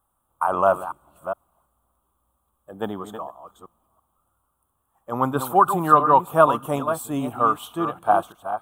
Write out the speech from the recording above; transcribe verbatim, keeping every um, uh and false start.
I love him. And then he was gone. And when this fourteen-year-old girl, Kelly, came to see her student pastor,